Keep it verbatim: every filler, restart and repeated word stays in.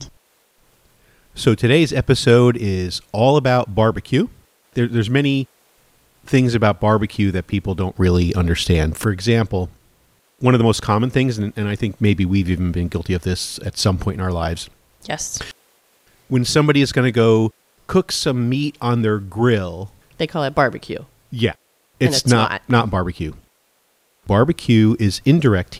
So today's episode is all about barbecue. There, there's many things about barbecue that people don't really understand. For example, one of the most common things, and, and I think maybe we've even been guilty of this at some point in our lives. Yes. When somebody is going to go cook some meat on their grill. They call it barbecue. Yeah. It's, it's not, not. not barbecue. Barbecue is indirect